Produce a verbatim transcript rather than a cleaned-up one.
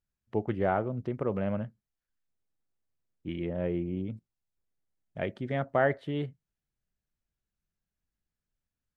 Um pouco de água, não tem problema, né? E aí, aí que vem a parte